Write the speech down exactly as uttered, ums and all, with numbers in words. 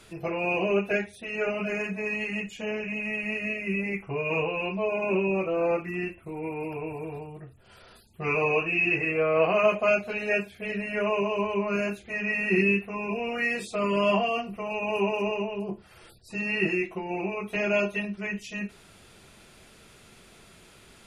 Protezione dei cieli color abitur. Gloria Patri et Filio et Spiritui Sancto, sic ut erat in principio